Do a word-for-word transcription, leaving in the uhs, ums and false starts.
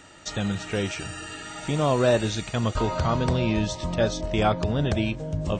demonstration. Phenol red is a chemical commonly used to test the alkalinity of